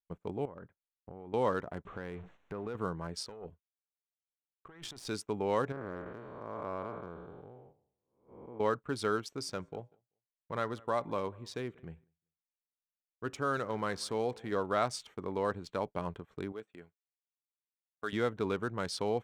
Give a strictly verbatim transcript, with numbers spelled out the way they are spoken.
with the Lord. O Lord, I pray, deliver my soul. Gracious is the Lord. The Lord preserves the simple. When I was brought low, he saved me. Return, O my soul, to your rest, for the Lord has dealt bountifully with you. For you have delivered my soul